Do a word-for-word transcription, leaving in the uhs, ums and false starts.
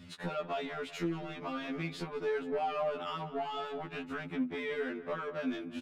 It's cut up by yours truly. My man Meeks over there is wild, and I'm wild. We're just drinking beer and bourbon and just